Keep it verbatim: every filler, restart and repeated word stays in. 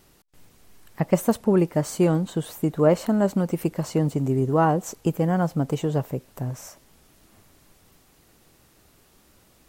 Aquestes publicacions substitueixen les notificacions individuals i tenen els mateixos efectes.